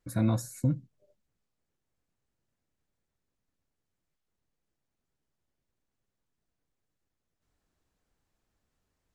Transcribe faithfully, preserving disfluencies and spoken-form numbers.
Sen nasılsın?